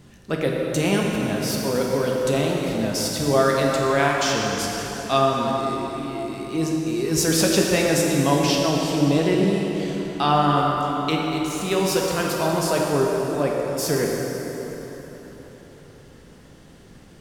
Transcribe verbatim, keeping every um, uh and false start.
like a dampness or a, or a dankness to our interactions. Um, is, is there such a thing as emotional humidity? Um, it, it feels at times almost like we're like sort of